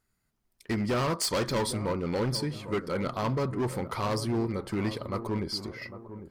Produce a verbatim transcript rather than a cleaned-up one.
Im Jahr zweitausendneunundneunzig wirkt eine Armbanduhr von Casio natürlich anachronistisch.